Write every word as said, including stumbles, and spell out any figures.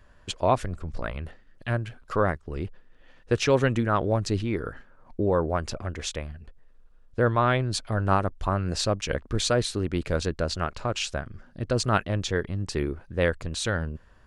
often complain, and correctly, that children do not want to hear or want to understand. Their minds are not upon the subject precisely because it does not touch them. It does not enter into their concern.